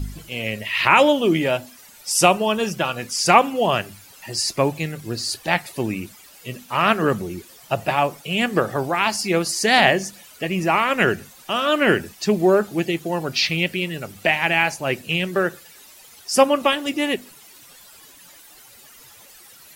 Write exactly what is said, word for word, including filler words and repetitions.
And hallelujah, someone has done it. Someone has spoken respectfully and honorably about Amber. Horacio says that he's honored, honored to work with a former champion and a badass like Amber. Someone finally did it.